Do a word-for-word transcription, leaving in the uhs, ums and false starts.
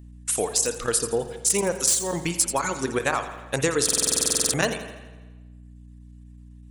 For, said Percival, seeing that the storm beats wildly without, and there is many.